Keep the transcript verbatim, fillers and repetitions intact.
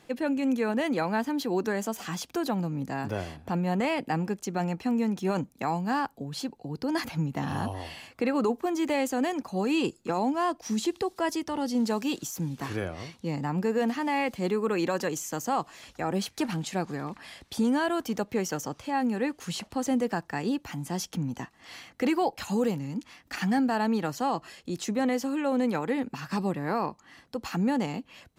평균 기온은 영하 삼십오 도에서 사십 도 정도입니다. 네. 반면에 남극 지방의 평균 기온 영하 오십오 도나 됩니다. 어. 그리고 높은 지대에서는 거의 영하 구십 도까지 떨어진 적이 있습니다. 그래요? 예, 남극은 하나의 대륙으로 이뤄져 있어서 열을 쉽게 방출하고요. 빙하로 뒤덮여 있어서 태양열을 구십 퍼센트 가까이 반사시킵니다. 그리고 겨울에는 강한 바람이 일어서 이 주변에서 흘러오는 열을 막아버려요. 또 반면에